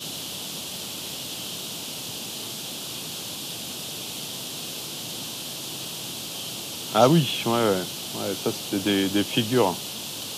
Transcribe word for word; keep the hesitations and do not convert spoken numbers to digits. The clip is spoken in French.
Ah oui, ouais, ouais, ouais ça c'était des, des figures.